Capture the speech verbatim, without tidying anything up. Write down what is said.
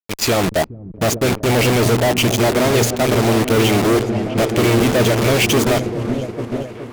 policjanta. Następnie możemy zobaczyć nagranie z kamer monitoringu, na którym widać, jak mężczyzna